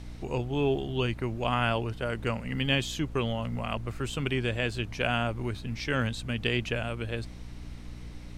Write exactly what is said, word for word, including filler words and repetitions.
a little, like a while without going. I mean, not a super long while, but for somebody that has a job with insurance, my day job, it has